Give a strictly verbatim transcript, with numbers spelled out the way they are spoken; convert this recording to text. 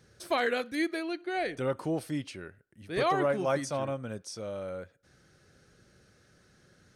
It's fired up, dude. They look great. They're a cool feature. You they put the right lights feature. on them, and it's uh,